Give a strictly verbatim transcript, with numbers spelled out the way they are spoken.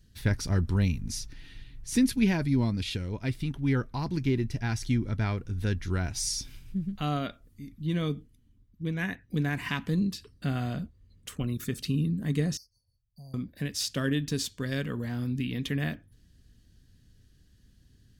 affects our brains. Since we have you on the show, I think we are obligated to ask you about The Dress. Uh, you know, when that when that happened, uh, twenty fifteen, I guess, um, and it started to spread around the internet,